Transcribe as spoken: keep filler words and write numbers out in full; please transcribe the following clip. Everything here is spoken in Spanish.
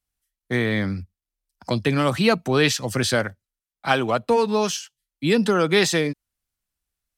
Eh, con tecnología podés ofrecer algo a todos y dentro de lo que es eh,